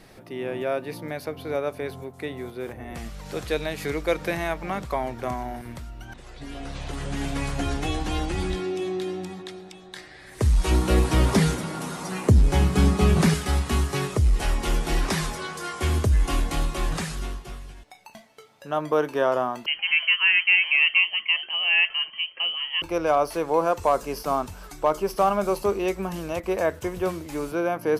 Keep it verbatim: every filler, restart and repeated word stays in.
है या जिसमें सबसे ज़्यादा फेसबुक के यूज़र हैं। तो चलें शुरू करते हैं अपना काउंटडाउन। नंबर ग्यारह के लिहाज से वो है पाकिस्तान। पाकिस्तान में दोस्तों एक महीने के एक्टिव जो यूज़र हैं फेस